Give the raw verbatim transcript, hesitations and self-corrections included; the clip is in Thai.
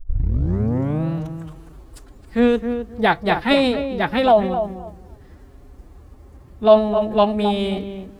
คืออยากอยากให้อยากให้ลองลองลองมี